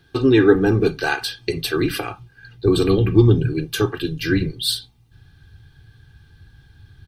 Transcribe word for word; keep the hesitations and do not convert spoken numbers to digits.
Suddenly remembered that, in Tarifa, there was an old woman who interpreted dreams.